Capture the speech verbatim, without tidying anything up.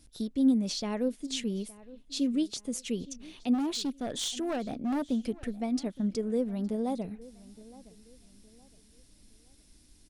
Keeping in the shadow of the trees, she reached the street, and now she felt sure that nothing could prevent her from delivering the letter.